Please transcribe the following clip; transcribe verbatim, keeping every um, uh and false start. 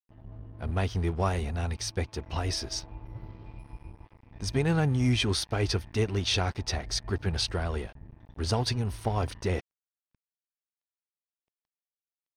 and making their way in unexpected places. There's been an unusual spate of deadly shark attacks gripping Australia, resulting in five deaths.